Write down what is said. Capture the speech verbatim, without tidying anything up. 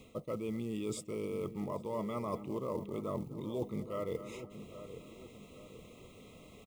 Academie este a doua mea natură, al doilea loc în care